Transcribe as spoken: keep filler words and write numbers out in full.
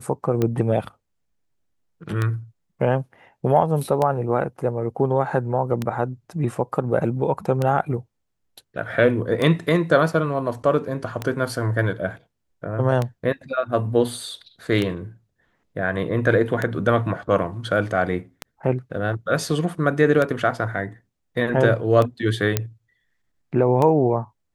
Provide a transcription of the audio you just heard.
بفكر بالدماغ. مم. فاهم؟ ومعظم طبعا الوقت لما بيكون واحد معجب بحد بيفكر بقلبه اكتر من عقله. طب حلو، انت انت مثلا ولنفترض انت حطيت نفسك مكان الاهل. تمام. تمام. انت هتبص فين؟ يعني انت لقيت واحد قدامك محترم وسألت عليه. حلو. تمام، بس الظروف المادية دلوقتي مش احسن حاجة. انت حلو. what do you say؟ لو هو